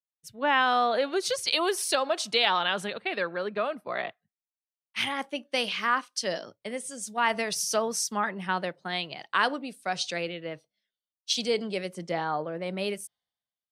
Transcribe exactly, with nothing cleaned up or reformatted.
well. It was just, it was so much Dale. And I was like, okay, they're really going for it. And I think they have to. And this is why they're so smart in how they're playing it. I would be frustrated if she didn't give it to Dell or they made it